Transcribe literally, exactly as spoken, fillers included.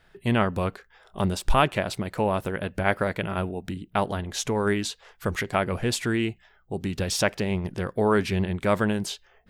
In our book, on this podcast, my co-author Ed Bachrach and I will be outlining stories from Chicago history. We'll be dissecting their origin and governance,